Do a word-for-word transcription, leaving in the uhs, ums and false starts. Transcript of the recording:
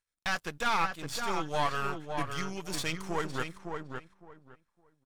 At the dock in Stillwater, the view of the Saint Croix River.